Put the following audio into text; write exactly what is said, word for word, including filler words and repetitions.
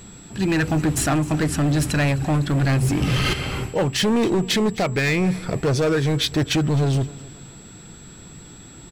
Primeira competição, uma competição de estreia contra o Brasil. Bom, o time o time está bem, apesar da gente ter tido um resultado